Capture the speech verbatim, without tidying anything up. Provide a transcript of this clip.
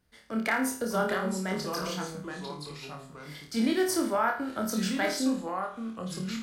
und ganz besondere und ganz Momente zu schaffen. Momente zu schaffen. Die Liebe zu Worten und zum Die Sprechen. Liebe zu Worten und zum